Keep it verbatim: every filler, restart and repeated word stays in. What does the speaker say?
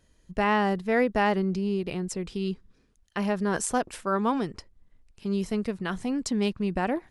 "Bad, very bad indeed," answered he. "I have not slept for a moment. Can you think of nothing to make me better?"